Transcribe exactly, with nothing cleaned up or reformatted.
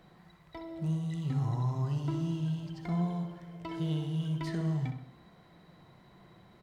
你有一种一种